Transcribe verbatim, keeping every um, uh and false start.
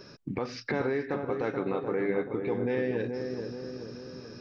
बस का रेट अब पता करना पड़ेगा क्योंकि हमने